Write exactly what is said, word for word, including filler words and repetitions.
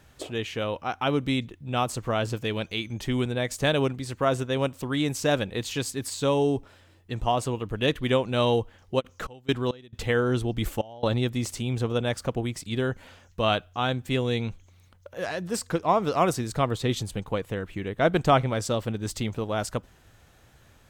Today's show. I, I would be not surprised if they went eight and two in the next ten. I wouldn't be surprised if they went three and seven. It's just it's so impossible to predict. We don't know what COVID related terrors will befall any of these teams over the next couple weeks either. But I'm feeling uh, this. Honestly, this conversation's been quite therapeutic. I've been talking myself into this team for the last couple.